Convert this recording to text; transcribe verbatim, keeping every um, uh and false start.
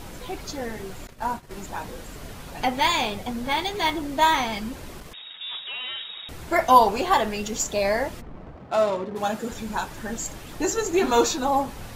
Pictures. Oh, these fabulous. And then, and then, and then, and then. For, oh, we had a major scare. Oh, do we want to go through that first? This was the emotional